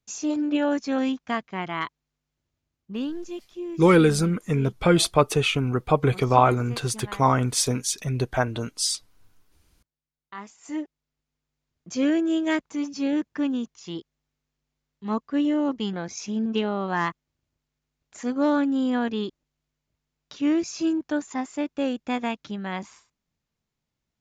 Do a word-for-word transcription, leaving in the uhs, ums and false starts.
Loyalism in the post-partition Republic of Ireland has declined since independence. 明日、じゅうにがつじゅうくにち、木曜日の診療は、都合により、休診とさせていただきます。